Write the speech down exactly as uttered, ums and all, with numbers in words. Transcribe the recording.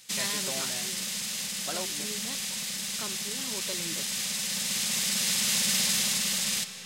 Company hotel industry.